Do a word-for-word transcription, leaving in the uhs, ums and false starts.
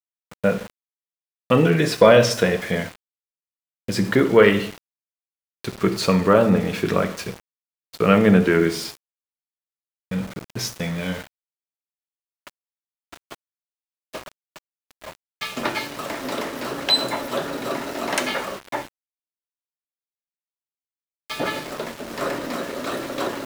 that under this bias tape here is a good way to put some branding if you'd like to. So what I'm going to do is I'm going to put this thing there.